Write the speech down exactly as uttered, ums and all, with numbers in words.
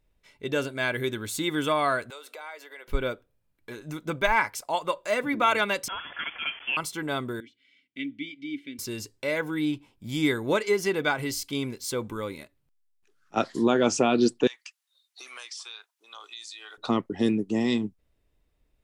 It doesn't matter who the receivers are. Those guys are going to put up the, the backs, all the, everybody on that team, monster numbers and beat defenses every year. What is it about his scheme that's so brilliant? I, like I said, I just think he makes it, you know, easier to comprehend the game.